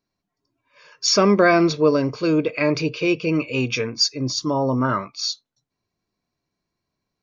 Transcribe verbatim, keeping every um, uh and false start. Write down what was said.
Some brands will include anti-caking agents in small amounts.